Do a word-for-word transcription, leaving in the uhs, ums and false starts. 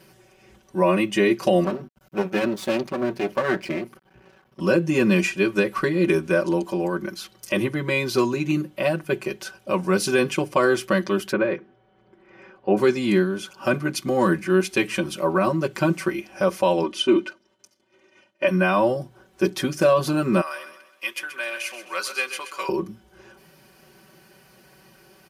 Ronnie J. Coleman, the then San Clemente fire chief, led the initiative that created that local ordinance, and he remains a leading advocate of residential fire sprinklers today. Over the years, hundreds more jurisdictions around the country have followed suit. And now, the two thousand nine International Residential Code,